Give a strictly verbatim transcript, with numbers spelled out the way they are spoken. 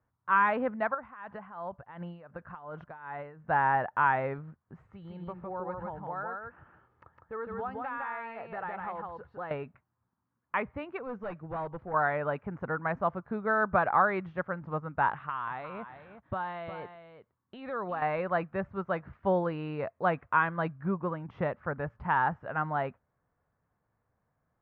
I have never had to help any of the college guys that I've seen, seen before, before with homework. homework. There was, there was one, one guy, guy that, that I helped, helped, like, I think it was, like, well before I, like, considered myself a cougar, but our age difference wasn't that high. high but, but either way, like, this was, like, fully, like, I'm, like, Googling shit for this test, and I'm like,